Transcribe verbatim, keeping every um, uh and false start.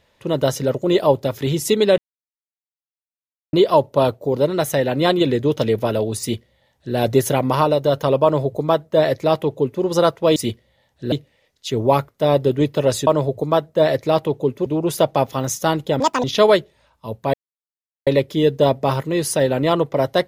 تونه داسې لرغوني او تفریحي سیمې لري او په کوردنه سیلانیان یې لیدو ته لیواله اوسي. له دې سره مهاله د طالبانو حکومت د اطلاعات او کلتور وزارت وایي چې واک ته د دوی تر رسیدو حکومت د اطلاعات او کلتور وروسته په افغانستان کې امن شوی او پایله کې د بهرنیو سیلانیانو پر تګ